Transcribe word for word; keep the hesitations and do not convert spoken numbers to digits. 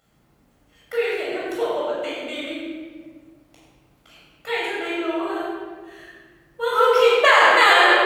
ก็ยังเห็นทำตัวปกติดีใครจะไม่รู้ล่ะว่าเขาคิดแบบนั้น